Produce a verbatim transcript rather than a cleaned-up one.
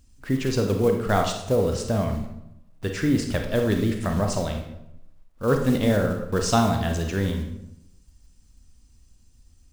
Creatures of the wood crouched still as stone. The trees kept every leaf from rustling. Earth and air were silent as a dream.